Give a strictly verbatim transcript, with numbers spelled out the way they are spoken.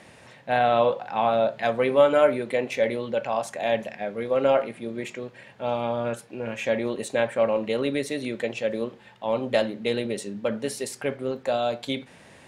uh, uh, every one hour you can schedule the task at every one hour. If you wish to uh, schedule a snapshot on daily basis, you can schedule on daily, daily basis, but this script will uh, keep